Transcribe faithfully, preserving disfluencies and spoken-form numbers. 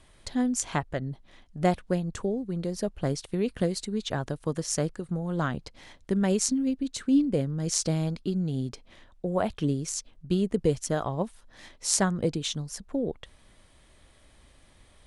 Times happen that when tall windows are placed very close to each other for the sake of more light, the masonry between them may stand in need, or at least be the better of, some additional support.